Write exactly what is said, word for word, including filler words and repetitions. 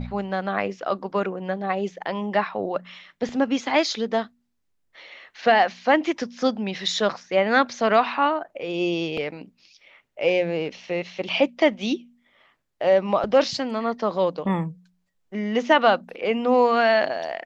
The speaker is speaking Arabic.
وإن أنا عايز أكبر وإن أنا عايز أنجح و... بس ما بيسعاش لده. ف... فأنتي تتصدمي في الشخص. يعني أنا بصراحة إيه... إيه... في... في الحتة دي إيه... ما أقدرش إن أنا أتغاضى، مم. لسبب إنه